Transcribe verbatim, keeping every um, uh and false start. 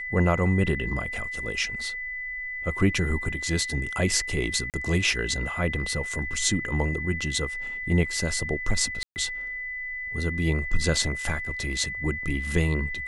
were not omitted in my calculations. A creature who could exist in the ice caves of the glaciers and hide himself from pursuit among the ridges of inaccessible precipices was a being possessing faculties it would be vain to